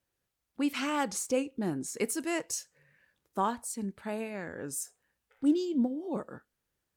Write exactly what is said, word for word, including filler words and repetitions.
We've had statements. It's a bit thoughts and prayers. We need more.